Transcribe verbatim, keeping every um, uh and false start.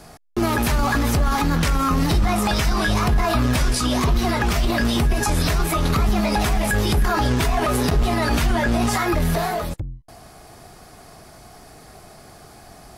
I'm the